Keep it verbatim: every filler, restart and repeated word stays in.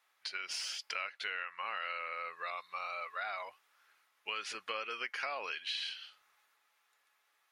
Just Doctor Amara Rama Rao was the butt of the college.